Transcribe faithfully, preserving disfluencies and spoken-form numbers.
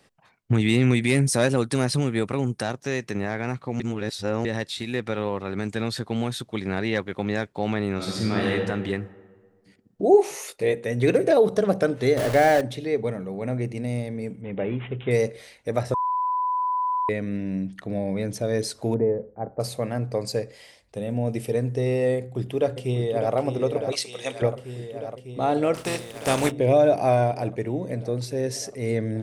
Muy bien, muy bien. Sabes, la última vez se me olvidó preguntarte, tenía ganas como de hacer un viaje a Chile, pero realmente no sé cómo es su culinaria o qué comida comen y no sé si me vaya a ir tan bien. Uf, te- te- yo creo que te va a gustar bastante. Acá en Chile, bueno, lo bueno que tiene mi, mi país es que es bastante, em, como bien sabes, cubre harta zona, entonces tenemos diferentes culturas que agarramos del otro país. Por ejemplo, más al norte está muy pegado a- al Perú, entonces em,